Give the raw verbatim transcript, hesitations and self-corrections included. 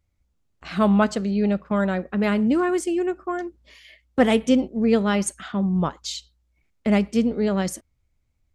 how much of a unicorn I, I mean, I knew I was a unicorn, but I didn't realize how much. And I didn't realize